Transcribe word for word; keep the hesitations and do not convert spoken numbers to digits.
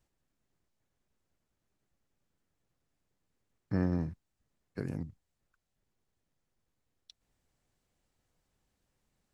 Mm, qué bien.